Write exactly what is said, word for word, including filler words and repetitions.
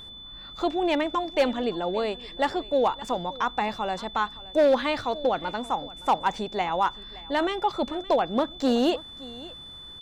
คือพวกนี้แม่งต้องเตรียมผลิตแล้วเว้ยแล้วคือกูอะส่งม็อกอัพไปให้เขาแล้วใช่ปะกูให้เขาตรวจมาตั้งสองสองอาทิตย์แล้วอะแล้วแม่งก็คือเพิ่งตรวจเมื่อกี้